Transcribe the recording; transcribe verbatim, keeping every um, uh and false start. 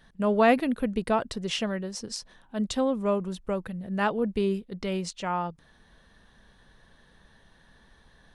No wagon could be got to the Shimerdas until a road was broken, and that would be a day's job.